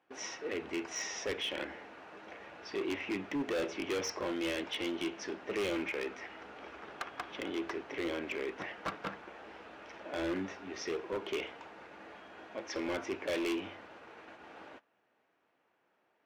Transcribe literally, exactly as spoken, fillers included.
edit section. So if you do that, you just come here and change it to three hundred, change it to three hundred, and you say okay. Automatically